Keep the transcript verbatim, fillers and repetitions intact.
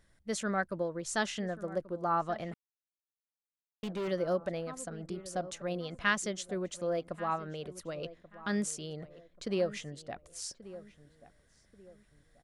This remarkable recession of the liquid lava in due to the opening of some deep subterranean passage through which the lake of lava made its way, unseen, to the ocean's depths.